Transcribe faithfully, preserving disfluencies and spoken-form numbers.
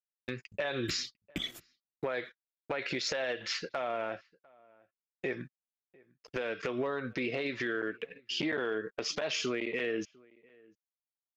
and like like you said, uh, it, the the learned behavior here, especially, is